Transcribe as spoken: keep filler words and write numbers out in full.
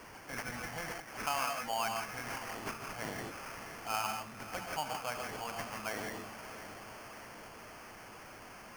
current mind um, the big conversation